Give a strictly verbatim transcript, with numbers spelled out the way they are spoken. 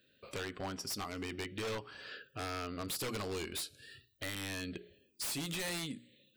thirty points. It's not going to be a big deal. Um, I'm still going to lose. And C J